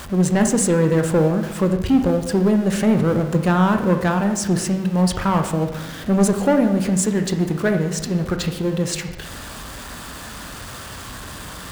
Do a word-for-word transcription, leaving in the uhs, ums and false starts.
It was necessary, therefore, for the people to win the favor of the god or goddess who seemed most powerful and was accordingly considered to be the greatest in a particular district.